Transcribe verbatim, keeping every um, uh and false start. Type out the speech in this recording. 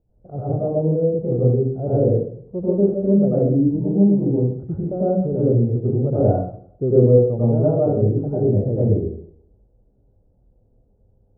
आसामावनो केथ'लिक आरो प्रटेस्टेन्ट बायदि गुबुन गुबुन ख्रिस्टान धोरोमनि सुबुंफोरा जोबोद रंजा बाजायै फालिनाय जायो।